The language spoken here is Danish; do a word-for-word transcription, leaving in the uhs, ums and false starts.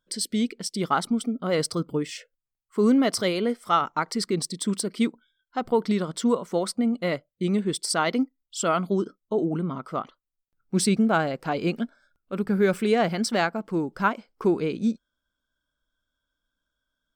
til speak af Stig Rasmussen og Astrid Brüsch. Foruden materiale fra Arktisk Instituts arkiv har jeg brugt litteratur og forskning af Inge Høst Seiding, Søren Rud og Ole Marquardt. Musikken var af Kai Engel, og du kan høre flere af hans værker på kai punktum dk.